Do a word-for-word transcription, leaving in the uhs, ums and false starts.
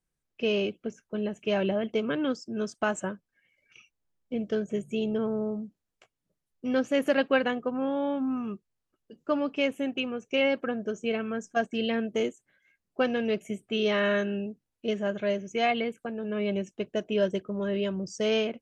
que pues con las que he hablado del tema nos, nos pasa. Entonces, sí, no, no sé, se recuerdan como, mm, como que sentimos que de pronto sí era más fácil antes cuando no existían esas redes sociales, cuando no habían expectativas de cómo debíamos ser,